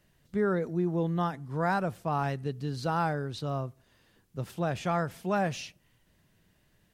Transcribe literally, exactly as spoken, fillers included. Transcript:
Spirit, we will not gratify the desires of the flesh. Our flesh